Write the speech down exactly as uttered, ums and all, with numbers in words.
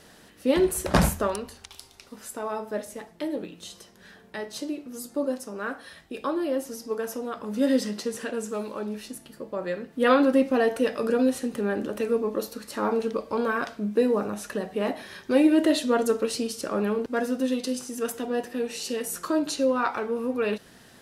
Więc stąd powstała wersja Enriched, czyli wzbogacona, i ona jest wzbogacona o wiele rzeczy, zaraz Wam o nich wszystkich opowiem. Ja mam do tej palety ogromny sentyment, dlatego po prostu chciałam, żeby ona była na sklepie. No i Wy też bardzo prosiliście o nią. Bardzo dużej części z Was ta paletka już się skończyła, albo w ogóle